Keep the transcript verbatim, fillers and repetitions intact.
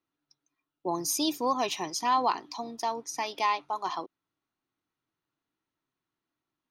黃師傅去長沙灣通州西街幫個後